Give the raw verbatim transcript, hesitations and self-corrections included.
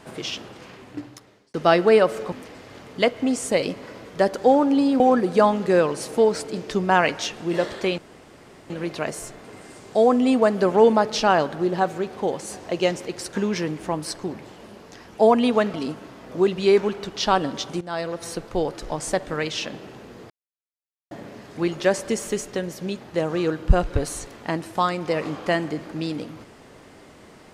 efficient. So by way of, let me say that only all young girls forced into marriage will obtain redress. Only when the Roma child will have recourse against exclusion from school. Only when they will be able to challenge denial of support or separation. Will justice systems meet their real purpose and find their intended meaning.